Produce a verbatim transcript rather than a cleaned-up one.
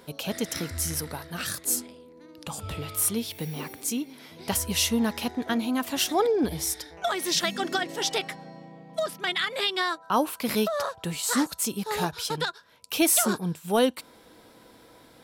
Eine Kette trägt sie sogar nachts. Doch plötzlich bemerkt sie, dass ihr schöner Kettenanhänger verschwunden ist. Mäuseschreck und Goldversteck! Wo ist mein Anhänger? Aufgeregt durchsucht sie ihr Körbchen. Kissen und Wolken